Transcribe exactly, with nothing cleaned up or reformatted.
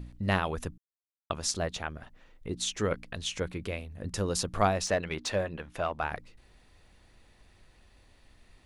Now, with the of a sledgehammer, it struck and struck again until the surprised enemy turned and fell back.